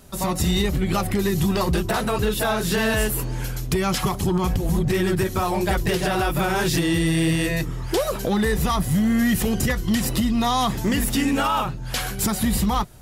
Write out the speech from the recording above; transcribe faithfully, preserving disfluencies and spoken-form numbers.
Sentir plus grave que les douleurs de ta dent de sagesse. T H court trop loin pour vous dès le départ, on capte déjà la vingt G. On les a vus, ils font tiède Miskina. Miskina, ça suce ma